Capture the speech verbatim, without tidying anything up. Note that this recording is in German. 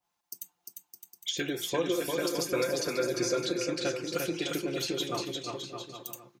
Stell dir vor, du erfährst, dass deine Eltern deine gesamte Kindheit öffentlich dokumentiert haben.